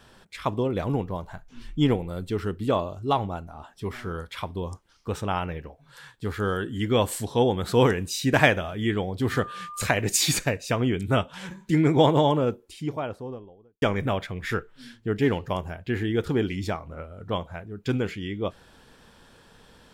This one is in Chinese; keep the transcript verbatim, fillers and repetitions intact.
差不多两种状态，一种呢就是比较浪漫的啊，就是差不多哥斯拉那种，就是一个符合我们所有人期待的一种，就是踩着七彩祥云的，叮叮咣当的踢坏了所有的楼的降临到城市，就是这种状态，这是一个特别理想的状态，就是真的是一个